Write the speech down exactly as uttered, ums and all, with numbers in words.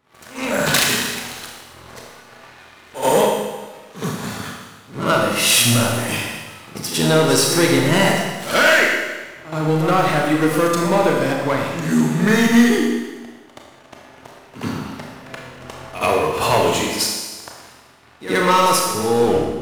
Mother. Did you know this friggin' hat? Hey! I will not have you refer to Mother that way. You meanie? Our apologies. Your mama's cool.